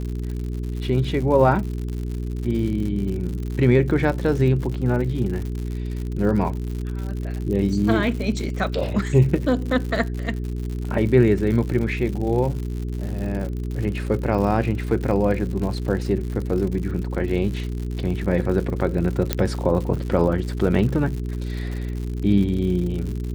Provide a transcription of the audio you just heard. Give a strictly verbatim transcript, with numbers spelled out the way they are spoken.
A gente chegou lá e... Primeiro que eu já atrasei um pouquinho na hora de ir, né? Normal. Ah, tá. E aí... Ah, entendi, tá bom. Aí, beleza. Aí meu primo chegou, é... a gente foi pra lá, a gente foi pra loja do nosso parceiro que foi fazer o vídeo junto com a gente, que a gente vai fazer propaganda tanto pra escola quanto pra loja de suplemento, né? E...